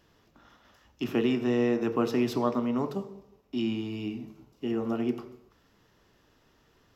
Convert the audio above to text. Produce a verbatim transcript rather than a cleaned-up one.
Y feliz de, de poder seguir sumando minutos y, y ayudando al equipo.